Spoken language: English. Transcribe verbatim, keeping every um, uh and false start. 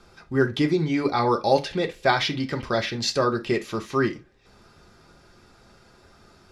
we are giving you our Ultimate Fascia Decompression Starter Kit for free.